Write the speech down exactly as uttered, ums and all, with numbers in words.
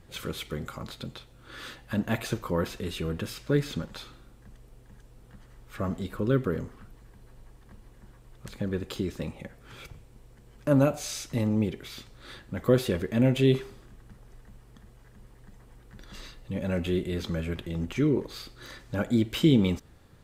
It's for a spring constant. And x, of course, is your displacement from equilibrium. That's going to be the key thing here. And that's in meters. And of course, you have your energy. And your energy is measured in joules. Now, E P means